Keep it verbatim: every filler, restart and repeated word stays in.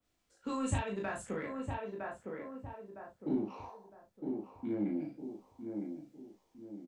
Who is having the best career? Who is having the best career? Who is having the best career? Ooh. Ooh. Mm. Ooh. Mm. Ooh. Mm.